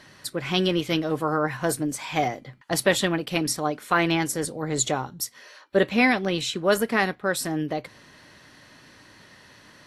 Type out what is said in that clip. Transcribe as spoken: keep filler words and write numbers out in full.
would hang anything over her husband's head, especially when it came to like finances or his jobs. But apparently she was the kind of person that